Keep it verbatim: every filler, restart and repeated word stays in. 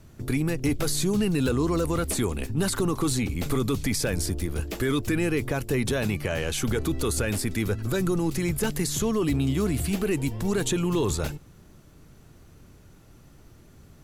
prime e passione nella loro lavorazione. Nascono così i prodotti Sensitive. Per ottenere carta igienica e asciugatutto Sensitive vengono utilizzate solo le migliori fibre di pura cellulosa.